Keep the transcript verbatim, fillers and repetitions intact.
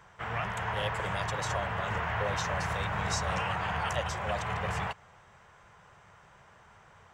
Run? Yeah, pretty much. I just try and run. Always try and feed me, so uh, that's always good to get a few